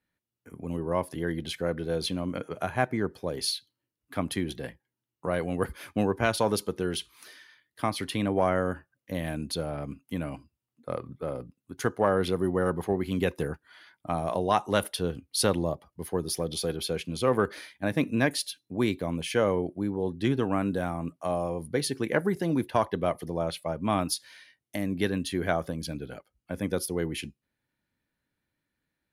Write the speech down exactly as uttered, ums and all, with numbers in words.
when we were off the air, you described it as, you know, a happier place come Tuesday, right? When we're, when we're past all this, but there's concertina wire and, um, you know, uh, uh, the tripwires everywhere before we can get there. Uh, a lot left to settle up before this legislative session is over. And I think next week on the show, we will do the rundown of basically everything we've talked about for the last five months and get into how things ended up. I think that's the way we should